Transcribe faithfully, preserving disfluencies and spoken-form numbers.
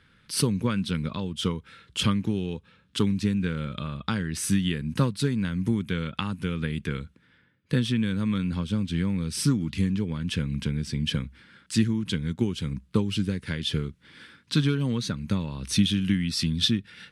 纵贯整个澳洲，穿过中间的呃艾尔斯岩到最南部的阿德雷德，但是呢，他们好像只用了四五天就完成整个行程，几乎整个过程都是在开车。这就让我想到啊，其实旅行是